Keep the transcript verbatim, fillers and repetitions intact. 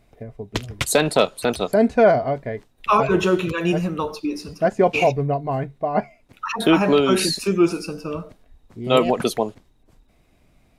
Careful below. Center, center. Center, okay. Oh, you're joking. I need that's, him not to be at center. That's your problem, not mine. Bye. Two I blues. Two blues at center. Yeah. No, what does one?